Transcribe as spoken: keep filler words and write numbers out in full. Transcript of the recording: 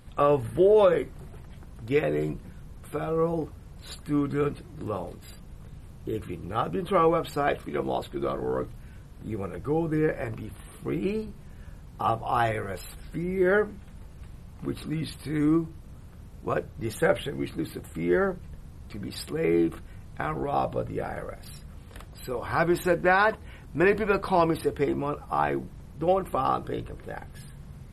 avoid getting federal student loans. If you've not been to our website, freedom law school dot org, you want to go there and be free of I R S fear, which leads to what? Deception, which leads to fear, to be slave and robbed by the I R S. So having said that, many people call me and say, Payman, I don't file and pay income tax.